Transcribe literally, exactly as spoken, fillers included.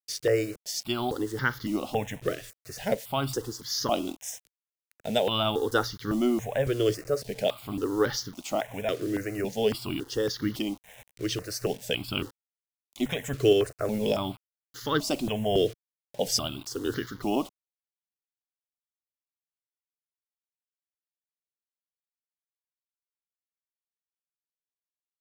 stay still, and if you have to, you've got to hold your breath. Just have five seconds of silence, and that will allow Audacity to remove whatever noise it does pick up from the rest of the track without removing your voice or your chair squeaking, which will distort the thing. So you click record, and we will allow five seconds or more of silence. So I'm going to click record.